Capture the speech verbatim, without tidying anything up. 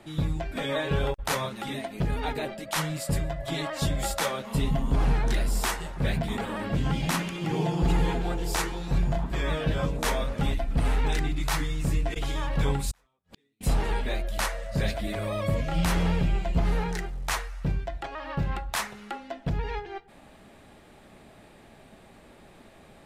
You better park it. I got the keys to get you started. Yes, back it on me. Oh, I wanna see you better walk it. ninety degrees in the heat, don't stop it. Back it, back it on me.